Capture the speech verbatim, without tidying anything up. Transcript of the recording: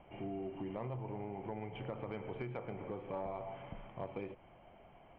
cu, cu Irlanda. Vom, vom încerca să avem posesia, pentru că asta, asta este